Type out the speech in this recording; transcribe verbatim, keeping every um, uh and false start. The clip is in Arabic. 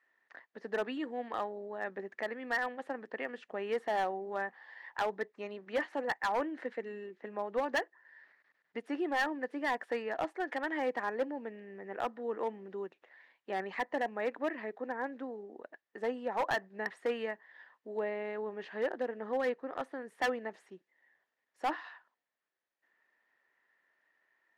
بتضربيهم أو بتتكلمي معاهم مثلًا بطريقة مش كويسة أو أو بت يعني بيحصل عنف في ال في الموضوع ده، بتيجي معاهم نتيجة عكسية، أصلًا كمان هيتعلموا من من الأب والأم دول، يعني حتى لمّا يكبر هيكون عنده زي عُقَد نفسية و ومش هيقدر إن هو يكون أصلًا سَوِي نفسي، صح؟